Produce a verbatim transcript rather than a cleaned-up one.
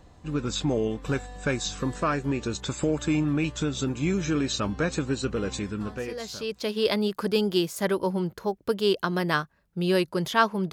with a small cliff face from five meters to fourteen meters and usually some better visibility than the bay itself. Chahi ani khudingi saruk ahum thokpagi amana miyoi kunthra hum